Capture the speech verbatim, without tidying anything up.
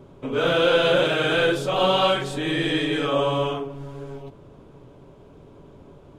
Besakşiya